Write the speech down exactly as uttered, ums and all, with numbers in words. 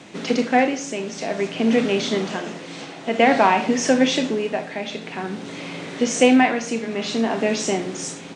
to declare these things to every kindred, nation, and tongue, that thereby whosoever should believe that Christ should come, this same might receive remission of their sins,